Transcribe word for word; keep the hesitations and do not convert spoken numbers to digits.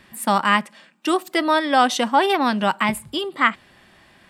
ساعت جفتمان لاشه هایمان را از این پهن